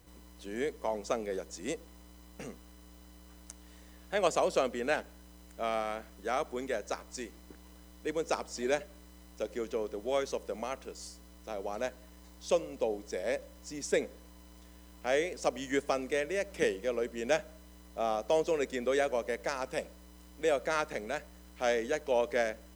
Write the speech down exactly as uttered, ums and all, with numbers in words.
主降生嘅日子。喺我手上邊呢，誒、呃、有一本嘅雜誌，呢本雜誌呢，就叫做 The Voice of the Martyrs， 就係話呢殉道者之聲。喺十二月份嘅呢一期嘅裏邊呢，啊、呃、當中你見到有一個嘅家庭，呢、這個家庭呢係一個嘅